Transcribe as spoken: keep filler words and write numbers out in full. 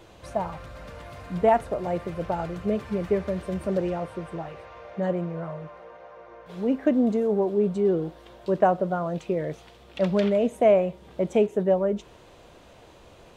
yourself. That's what life is about, is making a difference in somebody else's life, not in your own. We couldn't do what we do without the volunteers. And when they say it takes a village,